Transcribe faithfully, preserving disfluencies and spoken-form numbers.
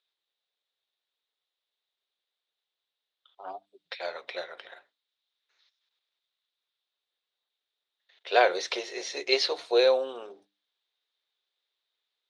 Ah, claro, claro, claro. Claro, es que ese ese eso fue un